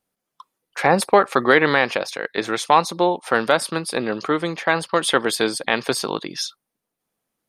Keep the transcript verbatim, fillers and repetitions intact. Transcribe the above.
Transport for Greater Manchester is responsible for investments in improving transport services and facilities.